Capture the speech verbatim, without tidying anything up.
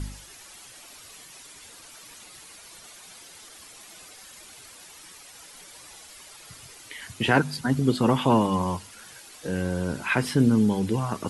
مش عارف اسمعك بصراحة. آه، حاسس ان الموضوع